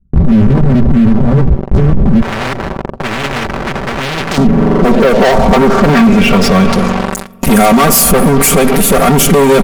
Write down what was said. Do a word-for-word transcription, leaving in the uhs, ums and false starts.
Auch auf palästinensischer Seite. Die Hamas verübt schreckliche Anschläge